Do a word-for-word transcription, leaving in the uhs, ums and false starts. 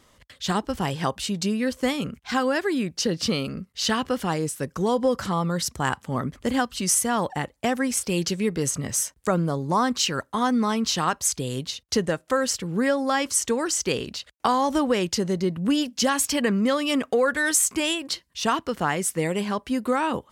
Shopify helps you do your thing, however you cha-ching. Shopify is the global commerce platform that helps you sell at every stage of your business. From the launch your online shop stage to the first real-life store stage, all the way to the did we just hit a million orders stage. Shopify's there to help you grow.